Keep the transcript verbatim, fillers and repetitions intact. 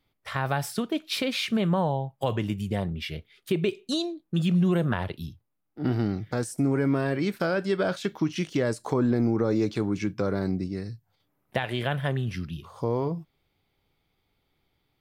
توسط چشم ما قابل دیدن میشه که به این میگیم نور مرئی. پس نور مرئی فقط یه بخش کوچیکی از کل نوراییه که وجود دارن دیگه. دقیقاً همین جوریه. خب